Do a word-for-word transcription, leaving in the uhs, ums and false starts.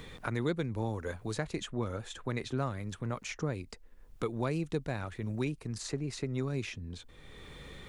and the ribbon border was at its worst when its lines were not straight, but waved about in weak and silly sinuations.